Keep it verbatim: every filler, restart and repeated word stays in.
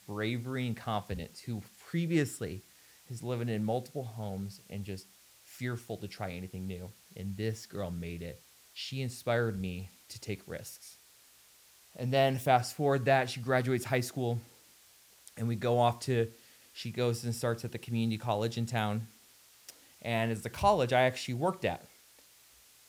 bravery and confidence, who previously has lived in multiple homes and just fearful to try anything new. And this girl made it. She inspired me to take risks. And then fast forward that, she graduates high school, and we go off to, she goes and starts at the community college in town. And it's the college I actually worked at.